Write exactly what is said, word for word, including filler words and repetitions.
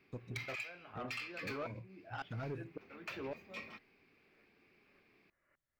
حرفيا دلوقتي مش عارف الساندوتش وصل